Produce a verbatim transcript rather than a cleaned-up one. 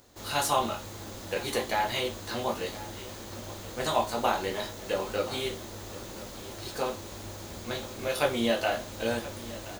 ค่าซ่อมอ่ะเดี๋ยวพี่จัดการให้ทั้งหมดเลยไม่ต้องออกสักบาทเลยนะเดี๋ยวเดี๋ยวพี่พี่ก็ไม่ไม่ค่อยมีอะแต่เออ